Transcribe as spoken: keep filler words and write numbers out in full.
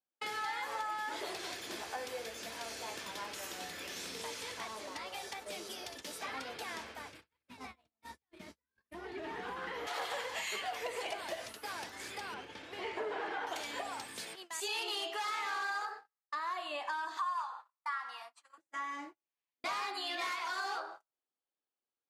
二月的时候在台湾有了四百七十八来，新年快乐！二月二号，大年初三，等你来哦。